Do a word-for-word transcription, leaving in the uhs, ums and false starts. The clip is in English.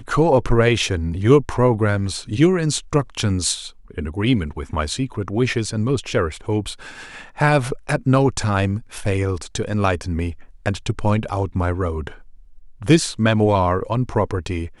cooperation, your programs, your instructions, in agreement with my secret wishes and most cherished hopes, have at no time failed to enlighten me and to point out my road. This memoir on property